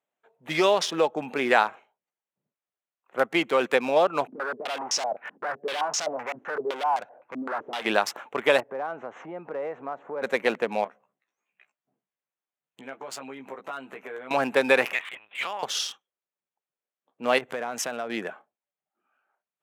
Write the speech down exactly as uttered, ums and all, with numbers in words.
Dios lo cumplirá. Repito, el temor nos puede paralizar. La esperanza nos va a hacer volar como las águilas, porque la esperanza siempre es más fuerte que el temor. Y una cosa muy importante que debemos entender es que sin Dios no hay esperanza en la vida.